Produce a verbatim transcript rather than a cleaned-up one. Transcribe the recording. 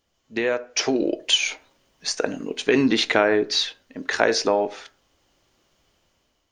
Der Tod ist eine Notwendigkeit im Kreislauf